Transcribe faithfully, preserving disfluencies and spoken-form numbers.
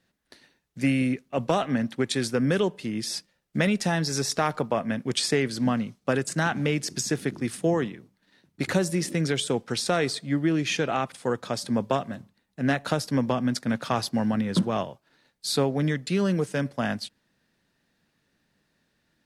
The abutment, which is the middle piece, many times is a stock abutment, which saves money, but it's not made specifically for you. Because these things are so precise, you really should opt for a custom abutment, and that custom abutment is going to cost more money as well. So when you're dealing with implants,